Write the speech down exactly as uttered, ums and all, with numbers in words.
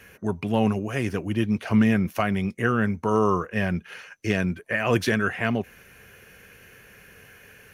were blown away that we didn't come in finding Aaron Burr and and Alexander Hamilton